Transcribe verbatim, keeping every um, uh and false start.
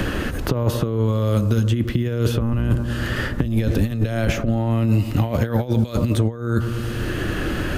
It's also uh, the G P S on it, and you got the N dash one, all, all the buttons work.